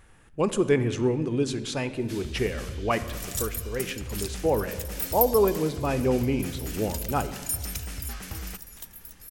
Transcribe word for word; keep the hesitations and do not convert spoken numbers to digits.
Once within his room, the lizard sank into a chair and wiped the perspiration from his forehead, although it was by no means a warm night.